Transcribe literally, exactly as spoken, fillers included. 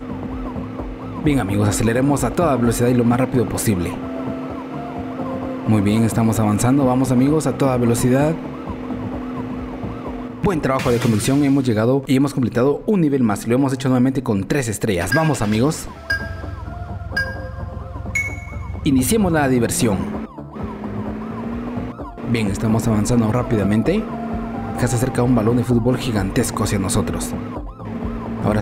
Bien amigos, aceleremos a toda velocidad y lo más rápido posible. Muy bien, estamos avanzando. Vamos amigos, a toda velocidad. Buen trabajo de conducción, hemos llegado y hemos completado un nivel más. Lo hemos hecho nuevamente con tres estrellas. Vamos amigos. Iniciemos la diversión. Bien, estamos avanzando rápidamente. Ya se acerca un balón de fútbol gigantesco hacia nosotros. Ahora